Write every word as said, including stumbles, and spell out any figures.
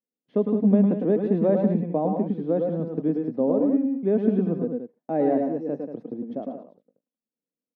Защото в момента човек ще извадиш един паунд или ще извадиш един австралийски долар и гледаш Елизабет. А, и аз сега си представи Чарлз.